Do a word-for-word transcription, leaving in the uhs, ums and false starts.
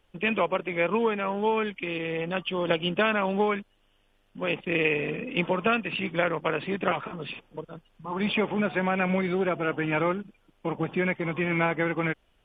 Contento, aparte que Rubén haga un gol, que Nacho La Quintana haga un gol. Pues eh, importante, sí, claro, para seguir trabajando, sí, importante. Mauricio, fue una semana muy dura para Peñarol por cuestiones que no tienen nada que ver con el